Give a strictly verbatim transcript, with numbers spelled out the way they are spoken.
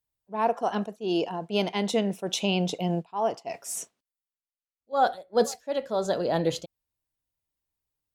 radical empathy uh, be an engine for change in politics? Well, what's critical is that we understand